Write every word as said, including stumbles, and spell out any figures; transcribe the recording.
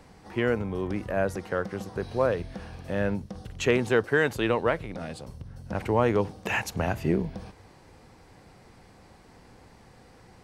appear in the movie as the characters that they play and change their appearance so you don't recognize them. After a while you go, that's Matthew?